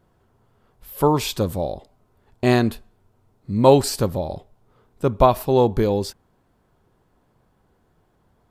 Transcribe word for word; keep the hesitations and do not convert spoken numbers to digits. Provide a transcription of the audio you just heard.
First of all, and most of all, the Buffalo Bills